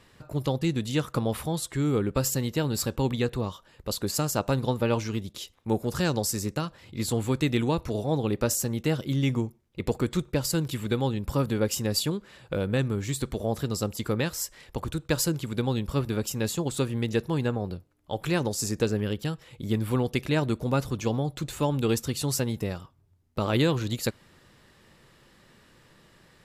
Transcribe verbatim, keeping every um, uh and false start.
Contenté de dire comme en France que le pass sanitaire ne serait pas obligatoire, parce que ça, ça n'a pas une grande valeur juridique. Mais au contraire, dans ces États, ils ont voté des lois pour rendre les passes sanitaires illégaux. Et pour que toute personne qui vous demande une preuve de vaccination, euh, même juste pour rentrer dans un petit commerce, pour que toute personne qui vous demande une preuve de vaccination reçoive immédiatement une amende. En clair, dans ces États américains, il y a une volonté claire de combattre durement toute forme de restriction sanitaire. Par ailleurs, je dis que ça...